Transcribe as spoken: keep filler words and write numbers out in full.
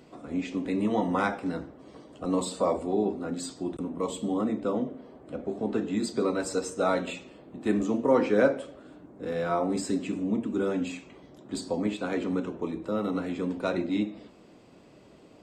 A gente não tem nenhuma máquina a nosso favor na disputa no próximo ano, então é por conta disso, pela necessidade de termos um projeto, é, há um incentivo muito grande, principalmente na região metropolitana, na região do Cariri,